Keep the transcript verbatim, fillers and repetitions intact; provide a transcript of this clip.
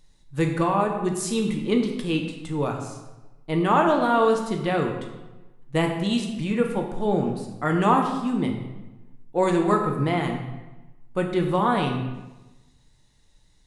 The God would seem to indicate to us, and not allow us to doubt, that these beautiful poems are not human or the work of man, but divine.